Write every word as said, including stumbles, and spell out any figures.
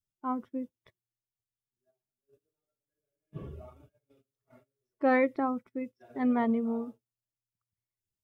outfit, skirt outfits, and many more.